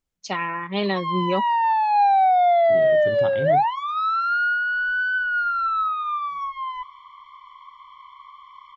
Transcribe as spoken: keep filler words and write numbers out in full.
trà hay là gì không? Dạ, thỉnh thoảng thôi.